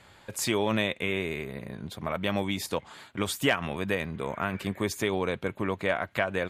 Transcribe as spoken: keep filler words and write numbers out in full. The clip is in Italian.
e insomma l'abbiamo visto, lo stiamo vedendo anche in queste ore per quello che accade al